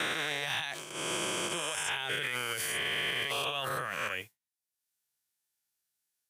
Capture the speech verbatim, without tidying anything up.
react to what's happening with me. Well, currently.